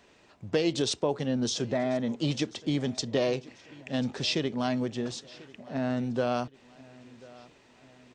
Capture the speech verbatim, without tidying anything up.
Beja is spoken in the Sudan and Egypt even today, and Cushitic languages. And uh,